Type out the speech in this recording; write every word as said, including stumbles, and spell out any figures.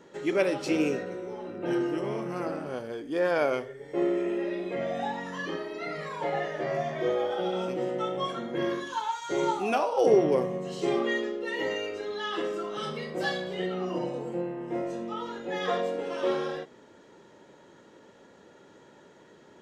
You better jig. Yeah. No.